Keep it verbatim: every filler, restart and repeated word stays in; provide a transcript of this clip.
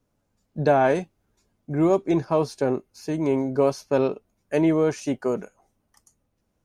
Di grew up in Houston, singing gospel anywhere she could.